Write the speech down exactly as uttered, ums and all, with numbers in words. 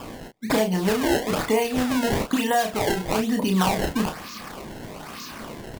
Der Gewinner ist derjenige Spieler, der am Ende die meisten